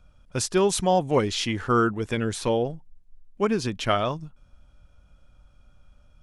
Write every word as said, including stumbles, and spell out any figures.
A still small voice she heard within her soul. "What is it, child?"